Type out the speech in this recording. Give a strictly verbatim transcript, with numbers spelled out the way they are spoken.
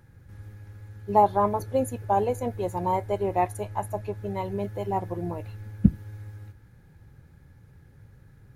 Las ramas principales empiezan a deteriorarse hasta que finalmente el árbol muere.